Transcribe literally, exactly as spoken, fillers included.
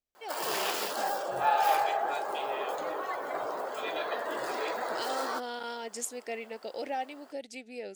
हाँ, जिसमें करीना का और रानी मुखर्जी भी है